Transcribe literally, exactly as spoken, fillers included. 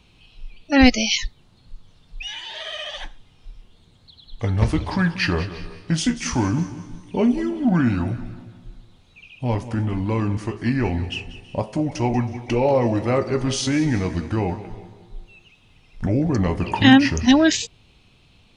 Loaded. Another creature? Is it true? Are you real? I've been alone for eons. I thought I would die without ever seeing another god. Or another creature. Um, I was...